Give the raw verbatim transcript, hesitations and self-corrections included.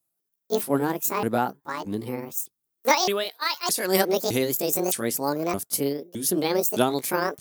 if we're not excited about Biden and Harris. No, anyway, I, I certainly hope Nikki Haley stays in this race long enough to do some damage to Donald Trump.